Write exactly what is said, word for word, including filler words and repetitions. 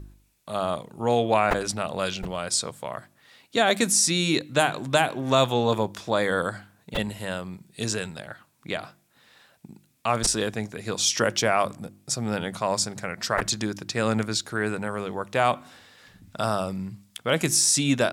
uh, role-wise, not legend-wise so far. Yeah, I could see that that level of a player in him is in there. Yeah. Obviously, I think that he'll stretch out something that Nick Collison kind of tried to do at the tail end of his career that never really worked out. Um, but I could see that